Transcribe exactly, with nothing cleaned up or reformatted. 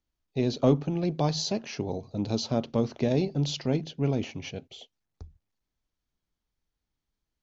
He is openly bisexual and has had both gay and straight relationships.